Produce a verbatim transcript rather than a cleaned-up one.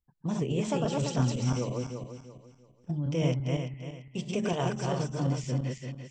まず家探しをしたんですよ。なので、行ってからそうだったんです。